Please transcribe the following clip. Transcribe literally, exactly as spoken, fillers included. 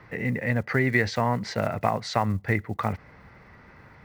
in in a previous answer about some people kind of